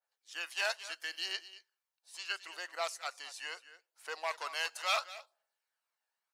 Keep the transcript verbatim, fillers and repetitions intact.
Je viens, je te dis, si j'ai trouvé grâce à tes yeux, fais-moi connaître